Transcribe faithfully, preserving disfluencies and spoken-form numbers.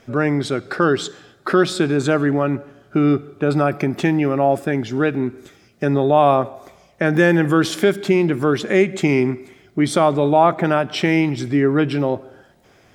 brings a curse. Cursed is everyone who does not continue in all things written in the law. And then in verse fifteen to verse eighteen, we saw the law cannot change the original